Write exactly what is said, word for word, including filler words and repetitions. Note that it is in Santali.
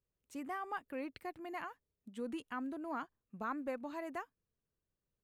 ᱪᱮᱫᱟᱜ ᱟᱢᱟᱜ ᱠᱨᱮᱰᱤᱴ ᱠᱟᱨᱰ ᱢᱮᱱᱟᱜᱼᱟ ᱡᱩᱫᱤ ᱟᱢ ᱫᱚ ᱱᱚᱶᱟ ᱵᱟᱢ ᱵᱮᱣᱦᱟᱨ ᱮᱫᱟ ?